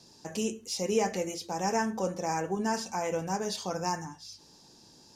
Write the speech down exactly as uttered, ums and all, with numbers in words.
aquí sería que dispararan contra algunas aeronaves jordanas.